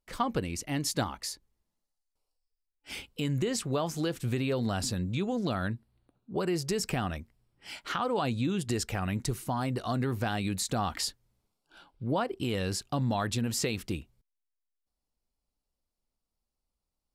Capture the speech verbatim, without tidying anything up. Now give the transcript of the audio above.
companies and stocks. In this Wealth Lift video lesson, you will learn what is discounting, how do I use discounting to find undervalued stocks, what is a margin of safety.